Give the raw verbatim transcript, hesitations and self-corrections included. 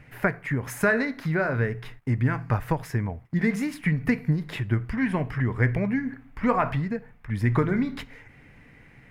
facture salée qui va avec? Eh bien, pas forcément. Il existe une technique de plus en plus répandue, plus rapide, plus économique